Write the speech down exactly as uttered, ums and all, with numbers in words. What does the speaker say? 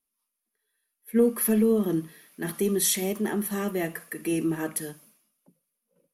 Flug verloren, nachdem es Schäden am Fahrwerk gegeben hatte.